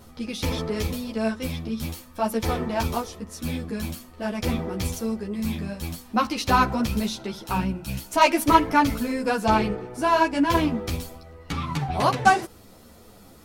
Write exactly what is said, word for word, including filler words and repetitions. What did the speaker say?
Die Geschichte wieder richtig, faselt von der Auschwitz-Lüge, leider kennt man's zur Genüge. Mach dich stark und misch dich ein, zeig es, man kann klüger sein, sage nein. Ob beim